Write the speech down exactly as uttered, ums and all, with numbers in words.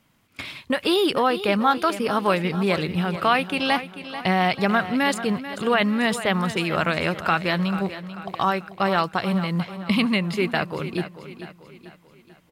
No ei oikein. Mä oon tosi avoimin mielin ihan kaikille. Ja mä myöskin luen myös semmoisia juoruja, jotka on vielä niin kuin ajalta ennen, ennen sitä, kun it,